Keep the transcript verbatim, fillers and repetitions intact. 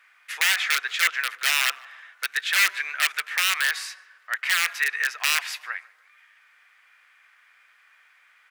flesh are the children of God, but the children of the promise are counted as offspring.